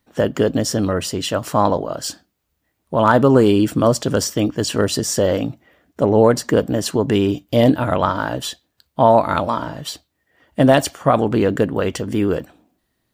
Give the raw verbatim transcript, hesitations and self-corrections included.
that goodness and mercy shall follow us. Well, I believe most of us think this verse is saying the Lord's goodness will be in our lives, all our lives. And that's probably a good way to view it.